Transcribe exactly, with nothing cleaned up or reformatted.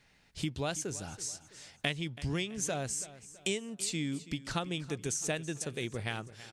He blesses us, and he brings us into becoming the descendants of Abraham